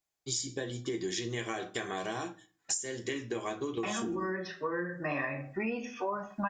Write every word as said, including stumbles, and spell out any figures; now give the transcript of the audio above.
municipalité de General Cámara à celle d'Eldorado do Sul.